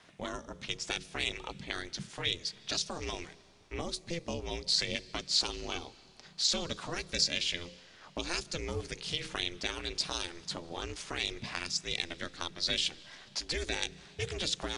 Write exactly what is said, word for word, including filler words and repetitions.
where it repeats that frame appearing to freeze just for a moment. Most people won't see it, but some will. So to correct this issue, we'll have to move the keyframe down in time to one frame past the end of your composition. To do that, you can just grab